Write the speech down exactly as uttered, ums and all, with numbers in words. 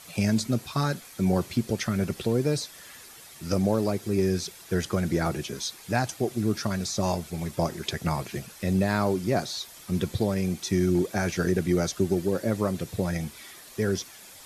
hands in the pot, the more people trying to deploy this, the more likely is there's going to be outages. That's what we were trying to solve when we bought your technology. And now, yes, I'm deploying to Azure, A W S, Google, wherever I'm deploying. There's